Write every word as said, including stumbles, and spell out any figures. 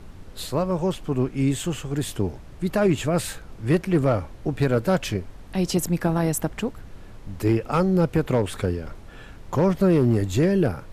Слава Господу Иисусу Христу! Вітають вас ветліва у передачі Ojciec Mikołaj Ostapczuk, dy Anna Piotrowska. Кожна неділя